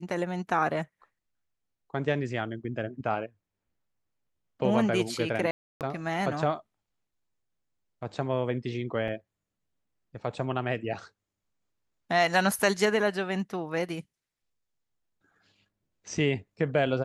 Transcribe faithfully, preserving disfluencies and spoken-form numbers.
quinta elementare. Quanti anni si hanno in quinta elementare? Oh, vabbè, comunque undici, credo, trenta. più o meno. Facciamo, facciamo venticinque e facciamo una media. Eh, la nostalgia della gioventù, vedi? Sì, che bello